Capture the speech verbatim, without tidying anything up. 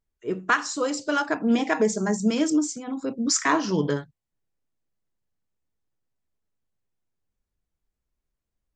Eu passou isso pela ca- minha cabeça, mas mesmo assim eu não fui buscar ajuda.